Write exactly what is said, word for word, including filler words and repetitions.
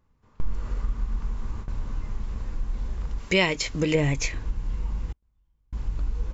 пять блядь